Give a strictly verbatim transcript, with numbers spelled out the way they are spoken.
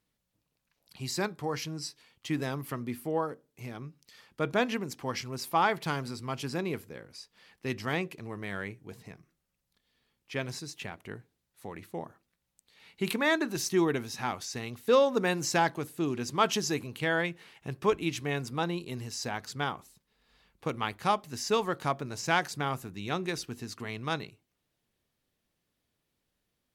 He sent portions to them from before him, but Benjamin's portion was five times as much as any of theirs. They drank and were merry with him. Genesis chapter forty-four. He commanded the steward of his house, saying, "Fill the men's sack with food, as much as they can carry, and put each man's money in his sack's mouth. Put my cup, the silver cup, in the sack's mouth of the youngest with his grain money."